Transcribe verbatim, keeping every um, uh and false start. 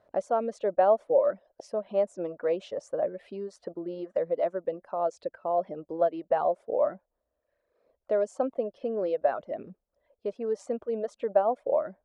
I saw Mister Balfour, so handsome and gracious that I refused to believe there had ever been cause to call him Bloody Balfour. There was something kingly about him, yet he was simply Mister Balfour.